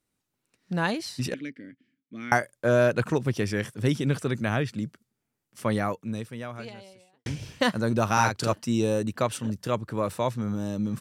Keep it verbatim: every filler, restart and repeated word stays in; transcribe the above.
Nice. Die is echt lekker. Maar uh, dat klopt wat jij zegt. Weet je nog dat ik naar huis liep? Van jou, nee, van jouw huis ja, naar het station. Ja, ja. En dan dacht ik, ah, ik trap die, uh, die kapsel, die trap ik er wel even af met mijn